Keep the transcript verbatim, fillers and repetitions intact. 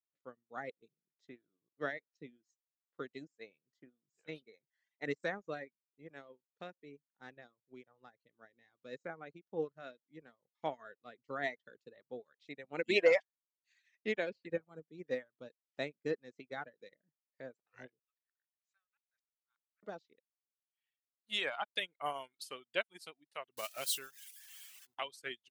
from writing to right to s- producing to Yes. singing. And it sounds like, you know, Puffy, I know we don't like him right now, but it sounds like he pulled her, you know, hard, like dragged her to that board. She didn't want to be Yeah. there. You know, she didn't want to be there, but thank goodness he got her there. Cause hey, Right. what about you? Yeah, I think um so definitely so we talked about Usher. I would say